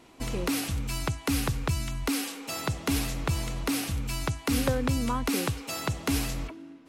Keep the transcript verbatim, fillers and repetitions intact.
Okay. E-learning market.